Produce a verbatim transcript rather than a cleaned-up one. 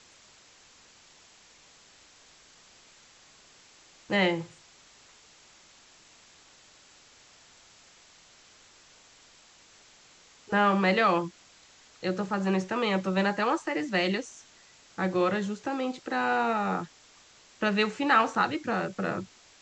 É. Não, melhor. Eu tô fazendo isso também. Eu tô vendo até umas séries velhas agora, justamente pra, pra ver o final, sabe? Pra, pra